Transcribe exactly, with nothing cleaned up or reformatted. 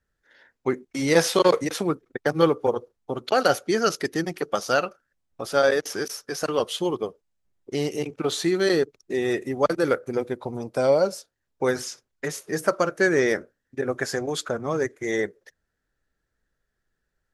Uy, y eso, y eso multiplicándolo por, por todas las piezas que tienen que pasar, o sea, es, es, es algo absurdo. E- e inclusive, eh, igual de lo, de lo que comentabas, pues es esta parte de, de lo que se busca, ¿no? De que